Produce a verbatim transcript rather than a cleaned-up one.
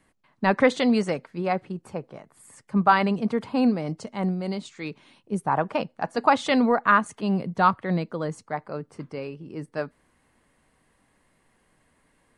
Now, Christian music, V I P tickets, combining entertainment and ministry, is that okay? That's the question we're asking Doctor Nicholas Greco today. He is the